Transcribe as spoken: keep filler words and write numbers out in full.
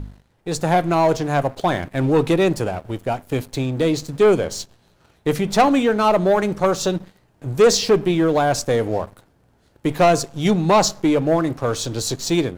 is to have knowledge and have a plan. And we'll get into that. We've got fifteen days to do this. If you tell me you're not a morning person, this should be your last day of work, because you must be a morning person to succeed in